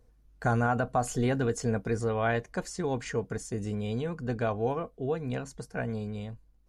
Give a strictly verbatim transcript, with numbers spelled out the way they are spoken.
Канада последовательно призывает ко всеобщему присоединению к Договору о нераспространении.